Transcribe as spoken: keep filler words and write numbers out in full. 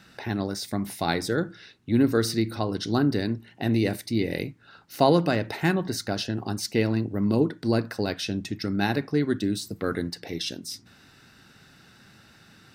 panelists from Pfizer, University College London, and the F D A, followed by a panel discussion on scaling remote blood collection to dramatically reduce the burden to patients.